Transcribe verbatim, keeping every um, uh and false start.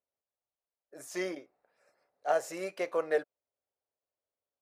Sí, así que con el